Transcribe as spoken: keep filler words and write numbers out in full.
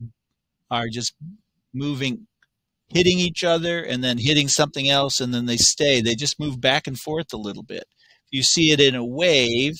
are just moving, hitting each other and then hitting something else, and then they stay. They just move back and forth a little bit. If you see it in a wave,